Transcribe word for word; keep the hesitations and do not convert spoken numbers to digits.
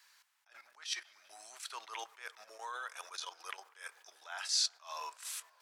I wish it moved a little bit more and was a little bit less of